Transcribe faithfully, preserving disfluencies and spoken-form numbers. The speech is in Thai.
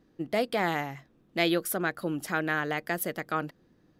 ได้แก่นายกสมาคมชาวนาและเกษตรกร